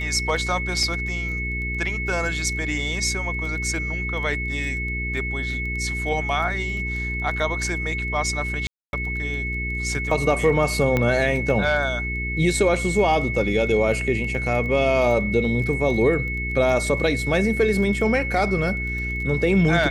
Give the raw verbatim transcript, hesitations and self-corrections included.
Isso pode ter uma pessoa que tem trinta anos de experiência, uma coisa que você nunca vai ter depois de se formar, e acaba que você meio que passa na frente porque você tem... Por causa um da formação, né? É, então. É... Isso eu acho zoado, tá ligado? Eu acho que a gente acaba dando muito valor pra, só pra isso. Mas infelizmente é o mercado, né? Não tem muito